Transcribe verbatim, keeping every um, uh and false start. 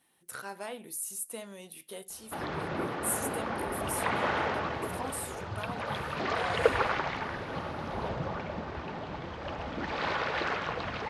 Travail, le système éducatif, donc le système professionnel en France, je parle, heu